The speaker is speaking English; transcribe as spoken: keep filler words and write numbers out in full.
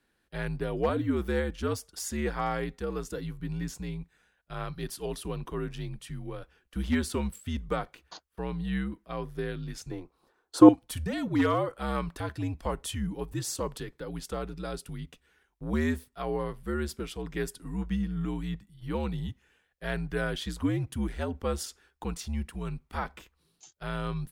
And uh, while you're there, just say hi, tell us that you've been listening. Um, it's also encouraging to uh, to hear some feedback from you out there listening. So today we are um, tackling part two of this subject that we started last week with our very special guest, Ruby Lohid Yoni. And uh, she's going to help us continue to unpack um,